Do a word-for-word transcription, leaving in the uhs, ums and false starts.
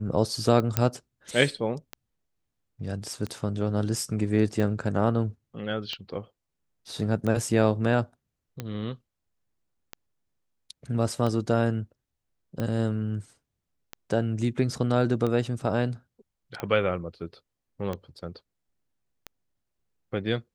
auszusagen hat. Echt, warum? Ja, das wird von Journalisten gewählt, die haben keine Ahnung. Ja, das stimmt auch. Deswegen hat Messi ja auch mehr. Mhm. Und was war so dein, ähm, dein Lieblings-Ronaldo bei welchem Verein? Ja, bei Real Madrid. hundert Prozent. Bei dir?